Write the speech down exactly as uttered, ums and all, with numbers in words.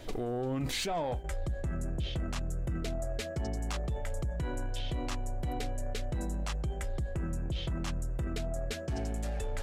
und ciao.